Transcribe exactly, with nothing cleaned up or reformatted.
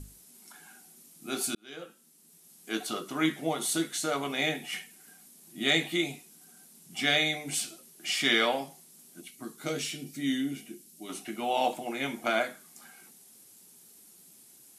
This is it. It's a three point six seven inch Yankee James shell. It's percussion fused, was to go off on impact.